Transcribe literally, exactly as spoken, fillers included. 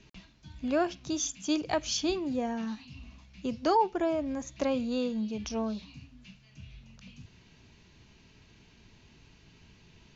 легкий стиль общения и доброе настроение джой